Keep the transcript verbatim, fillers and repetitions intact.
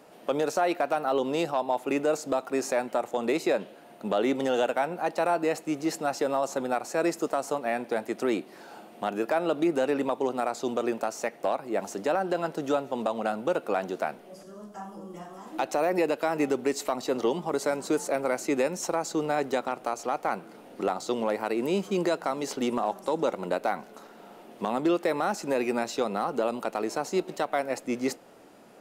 Pemirsa, Ikatan Alumni Home of Leaders Bakri Center Foundation kembali menyelenggarakan acara The S D Gs National Seminar Series dua ribu dua puluh tiga. Menghadirkan lebih dari lima puluh narasumber lintas sektor yang sejalan dengan tujuan pembangunan berkelanjutan. Acara yang diadakan di The Bridge Function Room, Horizon Suites and Residence, Rasuna, Jakarta Selatan, berlangsung mulai hari ini hingga Kamis lima Oktober mendatang. Mengambil tema sinergi nasional dalam katalisasi pencapaian S D Gs